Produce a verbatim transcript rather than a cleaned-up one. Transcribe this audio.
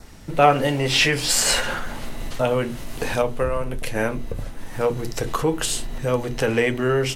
Done any shifts. I would help around the camp, help with the cooks, help with the laborers.